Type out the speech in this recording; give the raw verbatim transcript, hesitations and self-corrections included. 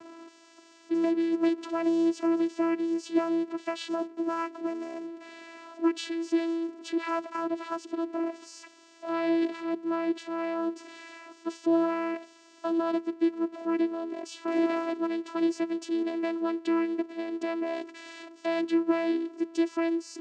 In the late twenties, early thirties, young professional black women were choosing to have out-of-hospital births. I had my child before a lot of the big reporting on this. I had one in twenty seventeen and then one during the pandemic. And you're right, the difference